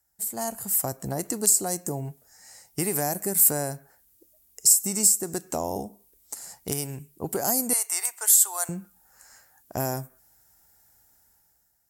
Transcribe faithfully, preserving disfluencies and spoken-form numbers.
vlerk gevat en hy het toe besluit om hierdie werker vir studies te betaal en op die einde het hierdie persoon uh,